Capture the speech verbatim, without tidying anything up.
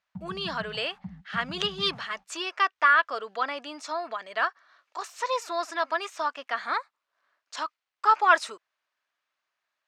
उनीहरूले हामीले यी भाँचिएका ताकहरू बनाइदिन्छौँ भनेर कसरी सोच्न पनि सकेका हँ? छक्क पर्छु।